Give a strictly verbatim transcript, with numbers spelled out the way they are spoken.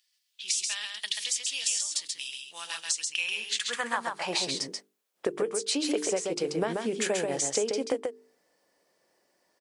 He spanked and physically assaulted me while I was engaged with another patient. The Brits' chief executive Matthew Traynor stated that the